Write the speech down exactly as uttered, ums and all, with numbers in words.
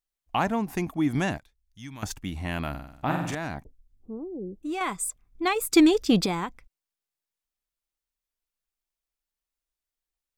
I don't think we've met. You must be Hannah. I'm Jack. Hmm. Yes. Nice to meet you, Jack.